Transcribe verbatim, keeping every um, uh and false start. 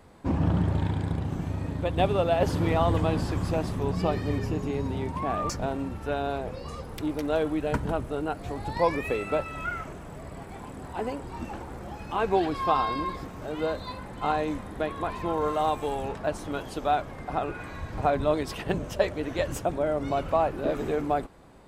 But nevertheless, we are the most successful cycling city in the U K, and uh, even though we don't have the natural topography, but I think I've always found that I make much more reliable estimates about how, how long it's going to take me to get somewhere on my bike than ever doing my